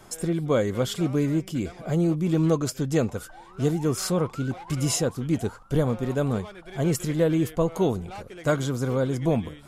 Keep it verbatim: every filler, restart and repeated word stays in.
Стрельба, и вошли боевики. Они убили много студентов. Я видел сорок или пятьдесят убитых прямо передо мной. Они стреляли и в полковника. Также взрывались бомбы.